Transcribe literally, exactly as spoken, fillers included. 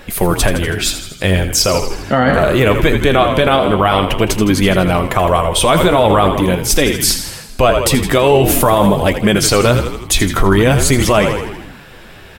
for ten years. And so, all right. uh, you know, been, been, out, been out and around, went to Louisiana, now in Colorado. So I've been all around the United States. But to go from like Minnesota to Korea seems like